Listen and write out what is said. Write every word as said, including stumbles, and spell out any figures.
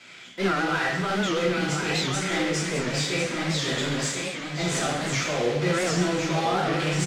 In our lives, luxury limitations can escape menstruation and self-control. There is no law against